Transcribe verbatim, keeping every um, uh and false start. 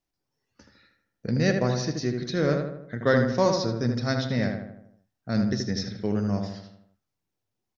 The nearby city of Katua had grown faster than Tangier, and business had fallen off.